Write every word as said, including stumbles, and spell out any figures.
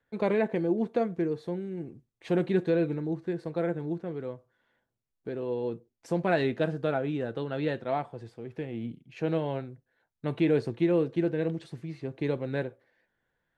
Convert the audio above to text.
Son carreras que me gustan, pero son... Yo no quiero estudiar algo que no me guste, son carreras que me gustan, pero, pero son para dedicarse toda la vida, toda una vida de trabajo es eso, ¿viste? Y yo no, no quiero eso, quiero, quiero tener muchos oficios, quiero aprender.